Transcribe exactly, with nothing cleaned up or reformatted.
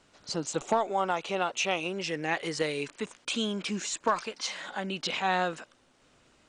Since the front one I cannot change, and that is a fifteen tooth sprocket, I need to have